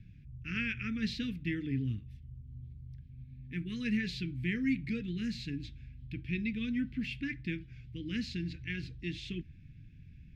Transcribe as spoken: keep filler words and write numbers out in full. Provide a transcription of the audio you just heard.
I, I myself dearly love. And while it has some very good lessons, depending on your perspective, the lessons, as is so